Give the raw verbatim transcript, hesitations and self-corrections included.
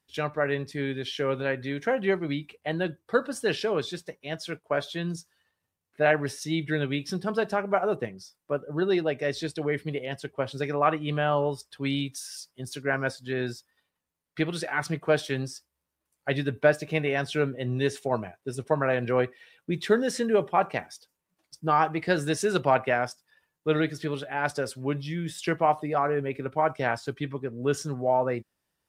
jump right into the show that I do, try to do every week. And the purpose of the show is just to answer questions that I received during the week. Sometimes I talk about other things, but really, like, it's just a way for me to answer questions. I get a lot of emails, tweets, Instagram messages. People just ask me questions. I do the best I can to answer them in this format. This is the format I enjoy. We turn this into a podcast. It's not because this is a podcast, literally because people just asked us, would you strip off the audio and make it a podcast so people could listen while they